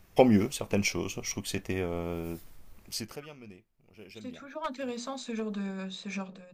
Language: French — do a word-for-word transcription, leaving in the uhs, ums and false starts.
prend mieux certaines choses. Je trouve que c'était euh, c'est très bien mené. J'ai- J'aime C'est bien. toujours intéressant ce genre de ce genre de